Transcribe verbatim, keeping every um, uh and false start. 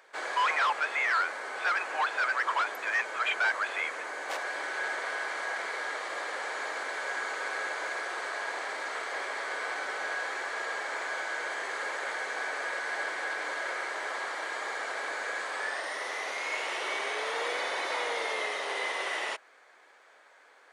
Calling Alpha Sierra, seven four seven request to end pushback received.